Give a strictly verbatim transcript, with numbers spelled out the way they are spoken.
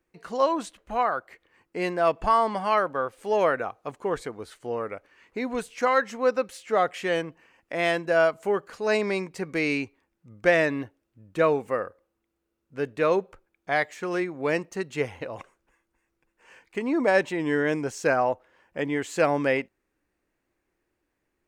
closed park in uh, Palm Harbor, Florida. Of course it was Florida. He was charged with obstruction and uh, for claiming to be Ben Dover. The dope actually went to jail. Can you imagine you're in the cell and your cellmate